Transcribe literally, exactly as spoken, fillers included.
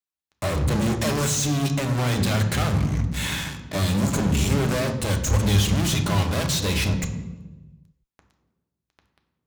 W N S C N Y dot com, and you can hear that, uh, tw- there's music on that station